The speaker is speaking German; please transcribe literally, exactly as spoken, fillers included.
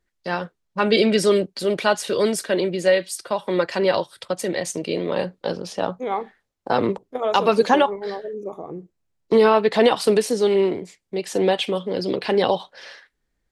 ja, haben wir irgendwie so, ein, so einen Platz für uns, können irgendwie selbst kochen. Man kann ja auch trotzdem essen gehen mal. Also ist ja, Ja, ähm, ja, das hört aber wir sich können doch auch, eine runde Sache an. ja, wir können ja auch so ein bisschen so ein Mix and Match machen. Also man kann ja auch